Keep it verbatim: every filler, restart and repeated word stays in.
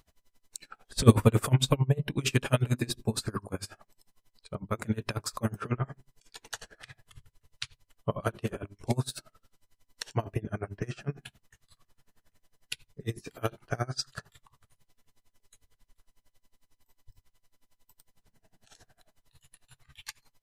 So for the form submit, we should handle this post request. So I'm back in the tags controller. I'll add the post mapping annotation. It's a task.